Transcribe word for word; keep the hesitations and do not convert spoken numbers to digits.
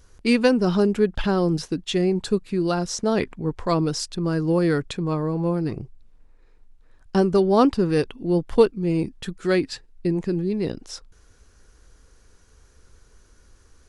Even the hundred pounds that Jane took you last night were promised to my lawyer tomorrow morning, and the want of it will put me to great inconvenience.